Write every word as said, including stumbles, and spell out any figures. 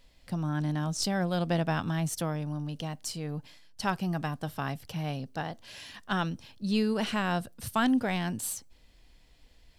come on, and I'll share a little bit about my story when we get to talking about the five K. But um, you have fun grants